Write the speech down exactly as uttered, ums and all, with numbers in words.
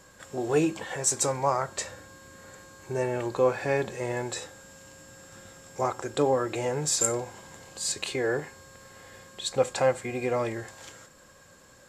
We'll wait as it's unlocked, and then it'll go ahead and lock the door again, so it's secure. Just enough time for you to get all your